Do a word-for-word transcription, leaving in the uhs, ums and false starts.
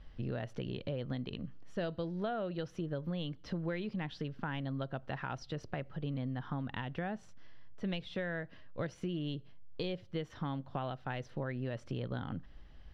U S D A lending. So below, you'll see the link to where you can actually find and look up the house just by putting in the home address to make sure or see if this home qualifies for a U S D A loan.